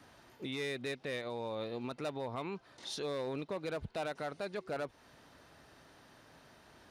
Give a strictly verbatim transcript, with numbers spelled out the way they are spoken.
ये देते वो, मतलब वो हम उनको गिरफ्तार करते जो करप्ट